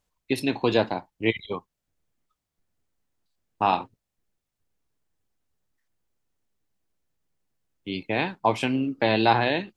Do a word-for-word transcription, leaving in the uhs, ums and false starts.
किसने खोजा था रेडियो? हाँ। ठीक है, ऑप्शन पहला है